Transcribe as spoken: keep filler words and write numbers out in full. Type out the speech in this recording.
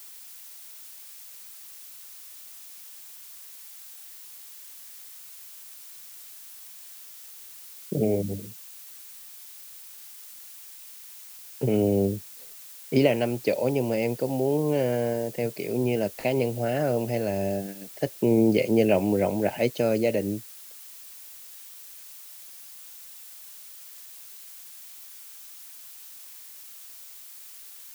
Ừm. Ừm, ý là năm chỗ nhưng mà em có muốn, ơ, theo kiểu như là cá nhân hóa hông hay là thích, ưm, dạng như rộng rộng rãi cho gia đình?